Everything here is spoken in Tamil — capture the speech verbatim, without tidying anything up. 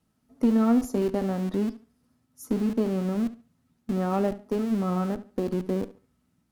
சினத்தினால் செய்த நன்றி சிறிதெனினும் ஞாலத்தின் மாணப் பெரிது.